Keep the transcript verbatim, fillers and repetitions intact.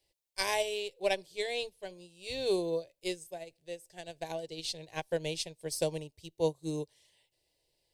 I, what I'm hearing from you is like this kind of validation and affirmation for so many people who